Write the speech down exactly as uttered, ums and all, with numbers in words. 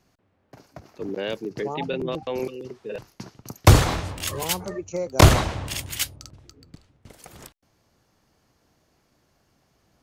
तो मैं अपनी पेटी बनवाऊंगा और क्या। वहाँ पे दिखेगा